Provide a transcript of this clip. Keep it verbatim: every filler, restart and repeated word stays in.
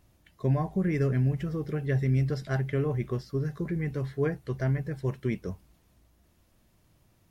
Como ha ocurrido en muchos otros yacimientos arqueológicos, su descubrimiento fue totalmente fortuito.